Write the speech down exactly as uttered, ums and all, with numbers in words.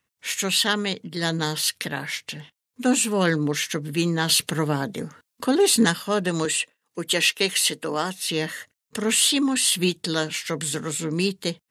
що саме для нас краще. Дозвольмо, щоб він нас провадив. Коли знаходимось у тяжких ситуаціях, просімо світла, щоб зрозуміти,